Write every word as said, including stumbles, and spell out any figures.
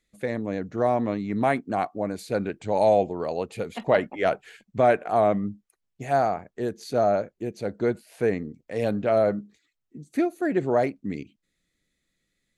family of drama, you might not want to send it to all the relatives quite yet. But um, yeah, it's uh, it's a good thing. And uh, feel free to write me.